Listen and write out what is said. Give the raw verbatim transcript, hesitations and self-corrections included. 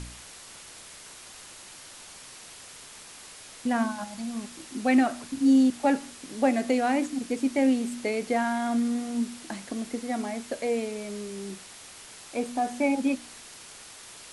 Claro. Bueno, y cuál, bueno, te iba a decir que si te viste ya, mm, ay, ¿cómo es que se llama esto? Em, esta serie.